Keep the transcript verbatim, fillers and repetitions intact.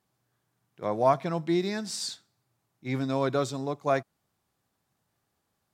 Do I walk in obedience, even though it doesn't look like